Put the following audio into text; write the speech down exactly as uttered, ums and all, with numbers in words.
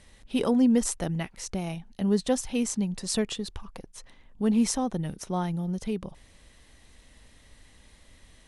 He only missed them next day, and was just hastening to search his pockets when he saw the notes lying on the table.